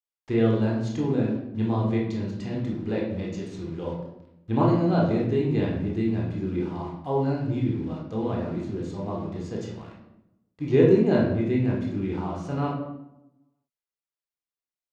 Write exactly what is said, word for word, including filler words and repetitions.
Their land stolen, Myanmar victims tend to black magic ဆိုပြီးတော့မြန်မာနိုင်ငံကလင်းသိန်းကန်နေသိန်းကန်ပြည်သူတွေဟာအောက်လန်းနီးတွေကသုံးလာရပြီဆိုတဲ့ဆောင်းပါးကိုတင်ဆက်ချင်ပါတယ်။ဒီလင်းသိန်းကန်နေသိန်းကန်ပြည်သူတွေဟာဆန္ဒ